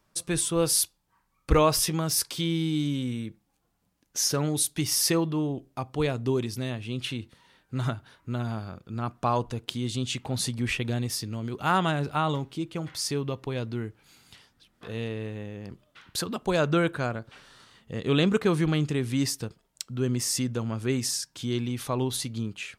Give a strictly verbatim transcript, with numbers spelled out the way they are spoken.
as pessoas próximas que são os pseudo-apoiadores, né? A gente, na, na, na pauta aqui, a gente conseguiu chegar nesse nome. Ah, mas Alan, o que é um pseudo-apoiador? É... Pseudo-apoiador, cara... É, eu lembro que eu vi uma entrevista do Emicida uma vez que ele falou o seguinte...